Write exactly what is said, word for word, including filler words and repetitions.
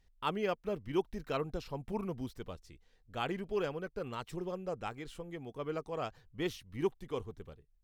আমি আপনার বিরক্তির কারণটা সম্পূর্ণ বুঝতে পারছি। গাড়ির উপর এমন একটা নাছোড়বান্দা দাগের সঙ্গে মোকাবিলা করা বেশ বিরক্তিকর হতে পারে।